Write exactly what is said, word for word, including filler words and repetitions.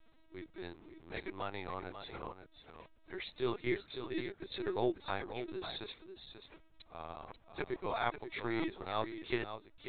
We've been making money on it, so they're still here. Still here. Considered old timers for this system. Uh, typical apple trees when I was a kid.